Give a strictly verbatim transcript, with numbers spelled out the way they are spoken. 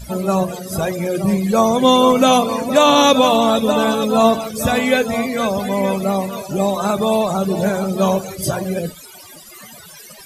الله سيدي يا مولا يا أبا عبد الله سيدي يا مولا يا أبا عبد الله سيدي